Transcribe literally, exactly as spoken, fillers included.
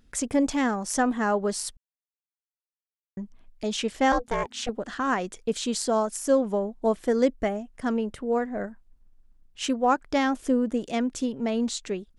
Mexican town somehow was, and she felt that she would hide if she saw Silvio or Felipe coming toward her. She walked down through the empty main street,